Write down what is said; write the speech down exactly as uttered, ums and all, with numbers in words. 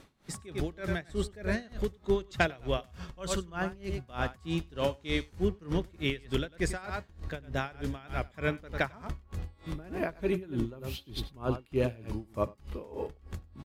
इसके वोटर महसूस कर रहे हैं खुद को छला हुआ। और सुनवाएंगे एक बातचीत रॉ के पूर्व प्रमुख एस दुलत के साथ कंधार विमान अपहरण पर कहा, मैंने आखिरी लफ्ज इस्तेमाल किया है गूफ अप, तो